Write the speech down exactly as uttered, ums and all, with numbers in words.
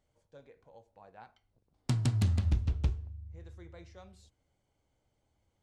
Don't get put off by that. Hear the free bass drums?